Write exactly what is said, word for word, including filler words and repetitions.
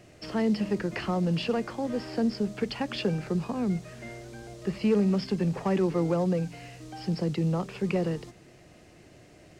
Scientific or common, should I call this sense of protection from harm? The feeling must have been quite overwhelming, since I do not forget it.